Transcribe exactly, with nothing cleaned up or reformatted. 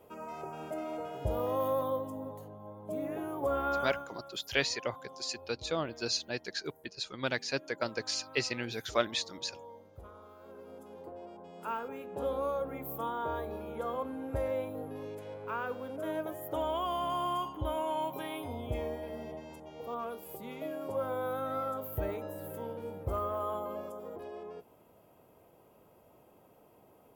Märkamatu stressirohketes situatsioonides, näiteks õppides või mõneks ettekandeks esinemiseks valmistumisel. I will glorify your name. I will never stop loving you, 'cause you are faithful God.